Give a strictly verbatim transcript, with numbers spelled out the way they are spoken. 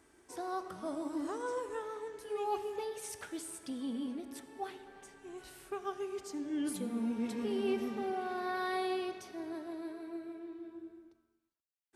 Circle around your face, Christine, it's white. It frightens me. Don't be frightened.